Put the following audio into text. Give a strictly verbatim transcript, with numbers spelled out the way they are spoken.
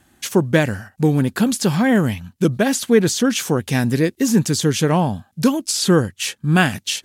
for better. But when it comes to hiring, the best way to search for a candidate isn't to search at all. Don't search, match